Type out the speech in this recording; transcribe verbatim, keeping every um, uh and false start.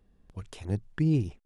What can it be?